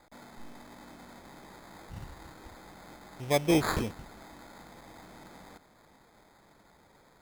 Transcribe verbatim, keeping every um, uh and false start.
в одессе